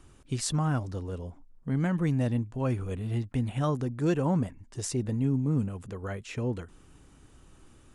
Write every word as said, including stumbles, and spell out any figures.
He smiled a little, remembering that in boyhood it had been held a good omen to see the new moon over the right shoulder.